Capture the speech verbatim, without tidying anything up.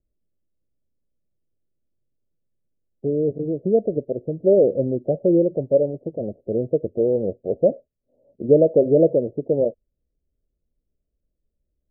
Sí, sí, sí, fíjate que, por ejemplo, en mi caso yo lo comparo mucho con la experiencia que tuvo mi esposa. Yo la, co- yo la conocí como